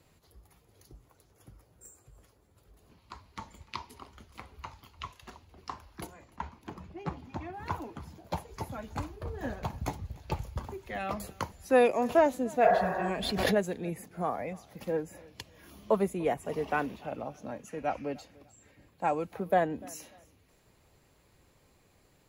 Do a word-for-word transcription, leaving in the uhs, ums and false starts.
So on first inspection, I'm actually pleasantly surprised because obviously, yes, I did bandage her last night, so that would that would prevent